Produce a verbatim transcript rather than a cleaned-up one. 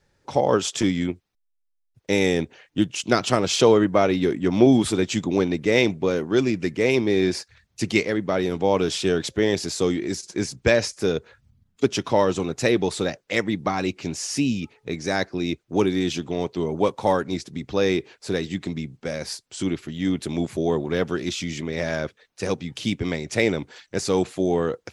cards to you, and you're not trying to show everybody your, your moves so that you can win the game. But really, the game is to get everybody involved to share experiences. So it's it's best to put your cards on the table so that everybody can see exactly what it is you're going through or what card needs to be played so that you can be best suited for you to move forward, whatever issues you may have, to help you keep and maintain them. And so for